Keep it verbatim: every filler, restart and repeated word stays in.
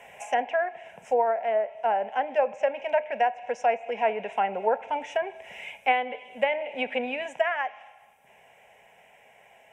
center for a, an undoped semiconductor, that's precisely how you define the work function. And then you can use that